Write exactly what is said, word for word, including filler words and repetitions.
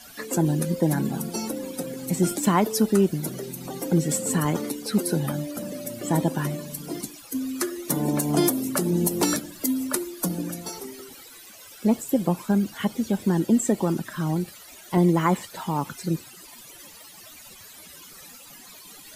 sondern miteinander. Es ist Zeit zu reden und es ist Zeit zuzuhören. Sei dabei. Letzte Woche hatte ich auf meinem Instagram-Account einen Live-Talk zu dem